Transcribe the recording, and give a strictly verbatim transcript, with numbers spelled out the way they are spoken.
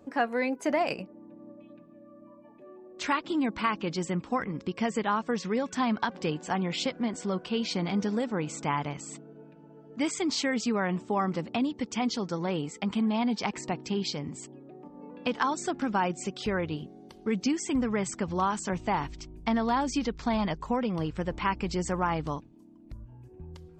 covering today. Tracking your package is important because it offers real-time updates on your shipment's location and delivery status. This ensures you are informed of any potential delays and can manage expectations. It also provides security, reducing the risk of loss or theft, and allows you to plan accordingly for the package's arrival.